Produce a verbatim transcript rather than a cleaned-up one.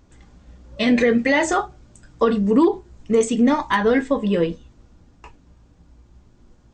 En reemplazo, Uriburu designó a Adolfo Bioy.